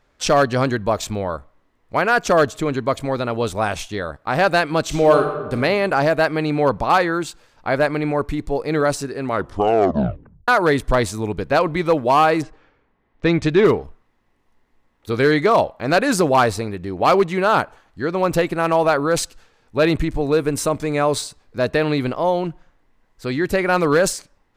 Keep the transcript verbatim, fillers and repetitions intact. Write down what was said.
charge a hundred bucks more? Why not charge two hundred bucks more than I was last year? I have that much more demand. I have that many more buyers. I have that many more people interested in my product. Not raise prices a little bit. That would be the wise thing to do. So there you go. And that is the wise thing to do. Why would you not? You're the one taking on all that risk, letting people live in something else that they don't even own. So you're taking on the risk.